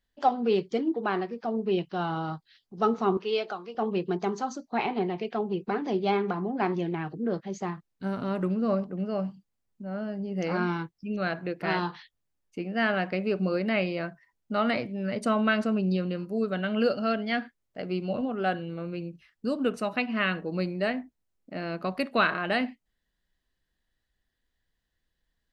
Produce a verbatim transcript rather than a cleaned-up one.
Công việc chính của bà là cái công việc ờ, văn phòng kia, còn cái công việc mà chăm sóc sức khỏe này là cái công việc bán thời gian, bà muốn làm giờ nào cũng được hay sao? Ờ, ờ, đúng rồi, đúng rồi. Nó là như thế. À, Nhưng mà được cái à, chính ra là cái việc mới này à, nó lại lại cho mang cho mình nhiều niềm vui và năng lượng hơn nhá. Tại vì mỗi một lần mà mình giúp được cho khách hàng của mình đấy, ờ, có kết quả đấy.